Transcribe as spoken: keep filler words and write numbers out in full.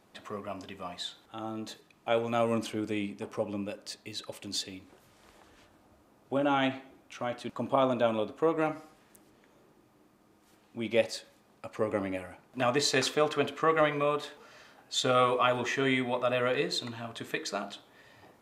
to program the device. And I will now run through the, the problem that is often seen. When I try to compile and download the program, we get a programming error. Now this says fail to enter programming mode, so I will show you what that error is and how to fix that.